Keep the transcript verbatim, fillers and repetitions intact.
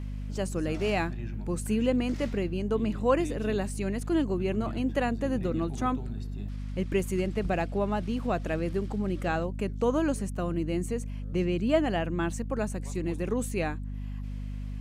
Rechazó la idea, posiblemente previendo mejores relaciones con el gobierno entrante de Donald Trump. El presidente Barack Obama dijo a través de un comunicado que todos los estadounidenses deberían alarmarse por las acciones de Rusia.